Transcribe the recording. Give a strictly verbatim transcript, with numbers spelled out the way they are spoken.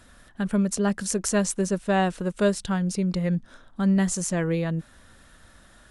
and from its lack of success this affair for the first time seemed to him unnecessary and